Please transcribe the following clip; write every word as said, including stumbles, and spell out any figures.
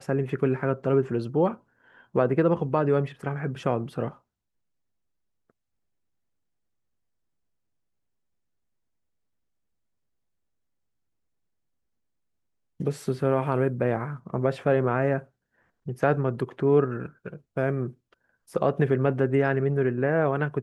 اسلم فيه كل حاجه اتطلبت في الاسبوع، وبعد كده باخد بعضي وامشي. بصراحه ما بحبش اقعد بصراحه. بص بصراحه انا بقيت بايعه، ما بقاش فارق معايا من ساعه ما الدكتور فاهم سقطني في الماده دي، يعني منه لله. وانا كنت